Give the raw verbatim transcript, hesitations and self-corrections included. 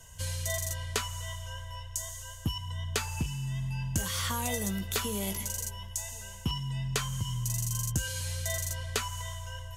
The Harlem Kid.